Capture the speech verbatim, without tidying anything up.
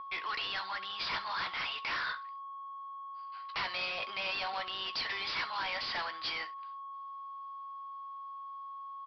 우리 영혼이 사모하나이다. 밤에 내 영혼이 주를 사모하여 싸운즉